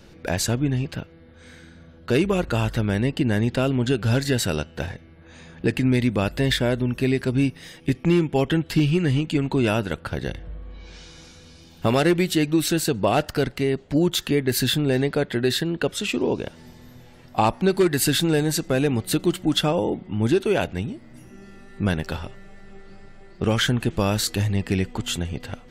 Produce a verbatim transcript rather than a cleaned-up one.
ऐसा भी नहीं था। कई बार कहा था मैंने कि नैनीताल मुझे घर जैसा लगता है, लेकिन मेरी बातें शायद उनके लिए कभी इतनी इंपॉर्टेंट थी ही नहीं कि उनको याद रखा जाए। हमारे बीच एक दूसरे से बात करके पूछ के डिसीजन लेने का ट्रेडिशन कब से शुरू हो गया? आपने कोई डिसीजन लेने से पहले मुझसे कुछ पूछा हो? मुझे तो याद नहीं है, मैंने कहा। रोशन के पास कहने के लिए कुछ नहीं था।